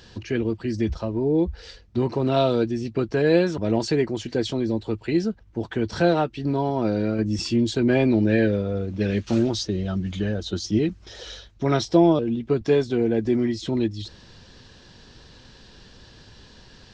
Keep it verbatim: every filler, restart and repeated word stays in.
Éventuelle reprise des travaux. Donc on a euh, des hypothèses, on va lancer les consultations des entreprises pour que très rapidement, euh, d'ici une semaine, on ait euh, des réponses et un budget associé. Pour l'instant, l'hypothèse de la démolition de l'édifice